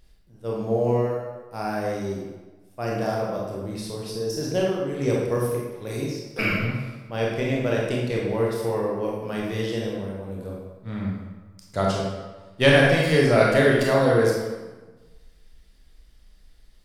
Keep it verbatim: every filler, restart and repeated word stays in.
the more I find out about the resources. It's never really a perfect place, my opinion, but I think it works for what my vision and where I want to go. Mm. Gotcha. Yeah, and I think his uh, Gary Keller is